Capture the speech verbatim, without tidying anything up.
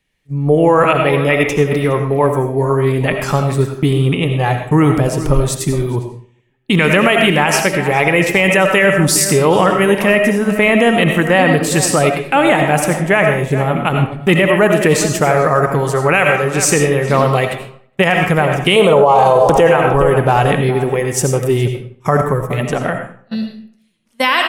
more of a negativity or more of a worry that comes with being in that group, as opposed to, you know, there might be Mass Effect or Dragon Age fans out there who still aren't really connected to the fandom, and for them it's just like, oh yeah, Mass Effect and Dragon Age, you know, I'm, I'm, they never read the Jason Schreier articles or whatever, they're just sitting there going like, they haven't come out with the game in a while, but they're not worried about it maybe the way that some of the hardcore fans are. Mm. That